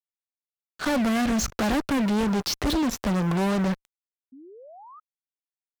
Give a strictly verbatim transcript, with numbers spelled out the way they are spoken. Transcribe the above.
Хабаровск, Парад Победы четырнадцатого года.